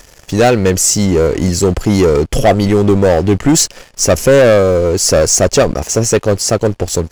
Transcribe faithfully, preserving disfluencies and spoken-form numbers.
final, même si euh, ils ont pris euh, trois millions de morts de plus, ça fait euh, ça, ça tient, bah, ça cinquante pour cent de